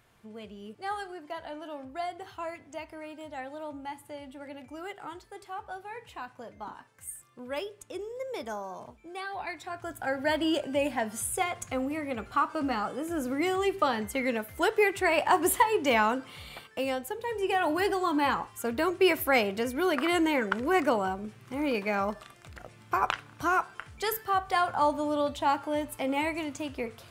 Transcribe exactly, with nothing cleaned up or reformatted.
witty. Now that we've got our little red heart decorated, our little message, we're gonna glue it onto the top of our chocolate box, right in the middle. Now our chocolates are ready, they have set, and we are gonna pop them out. This is really fun. So you're gonna flip your tray upside down, and sometimes you gotta wiggle them out. So don't be afraid, just really get in there and wiggle them. There you go. Pop, pop. Just popped out all the little chocolates, and now you're gonna take your